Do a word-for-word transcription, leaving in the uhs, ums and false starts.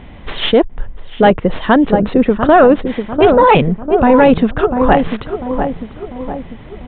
Ship, like this handsome suit of clothes, is mine by right of conquest.